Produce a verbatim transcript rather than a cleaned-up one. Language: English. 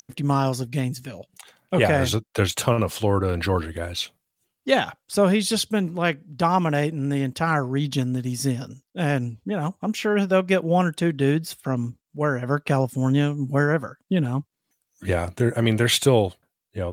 fifty miles of Gainesville. Okay. Yeah, there's a, there's a ton of Florida and Georgia guys. Yeah. So he's just been like dominating the entire region that he's in. And, you know, I'm sure they'll get one or two dudes from wherever, California, wherever, you know. Yeah. They're, I mean, they're still, you know,